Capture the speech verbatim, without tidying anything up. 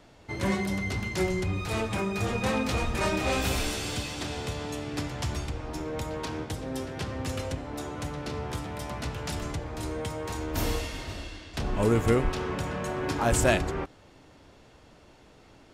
How do you feel? I said